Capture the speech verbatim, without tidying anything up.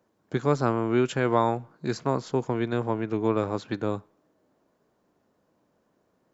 because I'm wheelchair bound it's not so convenient for me to go to the hospital